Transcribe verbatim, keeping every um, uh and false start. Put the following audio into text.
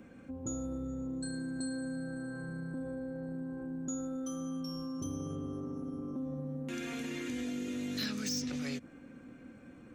Our story